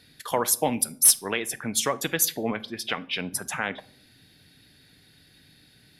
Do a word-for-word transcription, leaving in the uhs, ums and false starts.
Correspondence relates a constructivist form of disjunction to tag